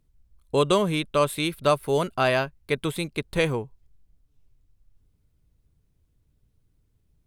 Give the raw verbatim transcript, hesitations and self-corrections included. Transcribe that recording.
ਉਦੋਂ ਹੀ ਤੌਸੀਫ਼ ਦਾ ਫੋਨ ਆਇਆ ਕਿ ਤੁਸੀਂ ਕਿੱਥੇ ਹੋ.